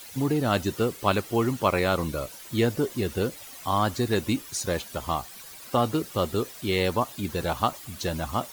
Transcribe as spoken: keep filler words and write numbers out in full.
നമ്മുടെ രാജ്യത്ത് പലപ്പോഴും പറയാറുണ്ട്, യത് യത് ആചരതി ശ്രേഷ്ഠഃ തത് തത് ഏവ ഇതരഃ ജനഃ